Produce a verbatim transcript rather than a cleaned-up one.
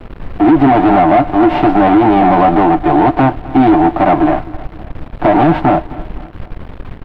видимо, виноват в исчезновении молодого пилота и его корабля. Конечно,